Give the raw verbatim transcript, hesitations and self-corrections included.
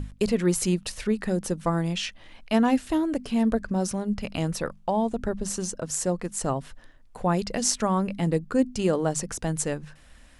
It had received three coats of varnish, and I found the cambric muslin to answer all the purposes of silk itself, quite as strong and a good deal less expensive.